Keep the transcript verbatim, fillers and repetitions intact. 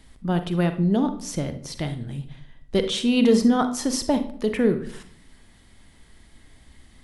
But you have not said, Stanley, that she does not suspect the truth.